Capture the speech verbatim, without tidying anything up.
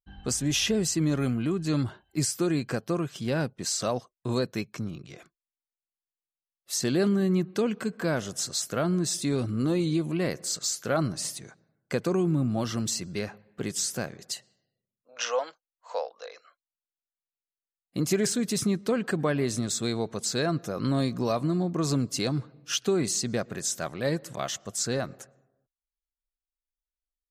посвящаю семерым людям, истории которых я описал в этой книге. Вселенная не только кажется странностью, но и является странностью, которую мы можем себе представить. Джон Холдейн. Интересуйтесь не только болезнью своего пациента, но и главным образом тем, что из себя представляет ваш пациент.